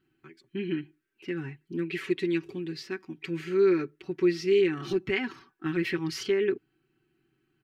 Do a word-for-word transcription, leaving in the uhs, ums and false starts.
par exemple. Mmh. C'est vrai. Donc, il faut tenir compte de ça quand on veut proposer un repère, un référentiel